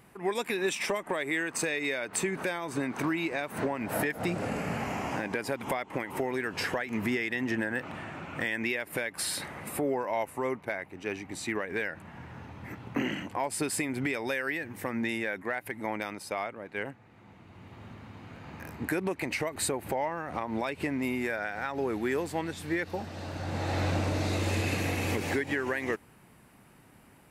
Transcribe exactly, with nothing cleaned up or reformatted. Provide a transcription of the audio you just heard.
We're looking at this truck right here. It's a uh, two thousand three F one fifty. Uh, it does have the five point four liter Triton V eight engine in it and the F X four off-road package, as you can see right there. Also seems to be a Lariat from the uh, graphic going down the side right there. Good looking truck so far. I'm liking the uh, alloy wheels on this vehicle with Goodyear Wrangler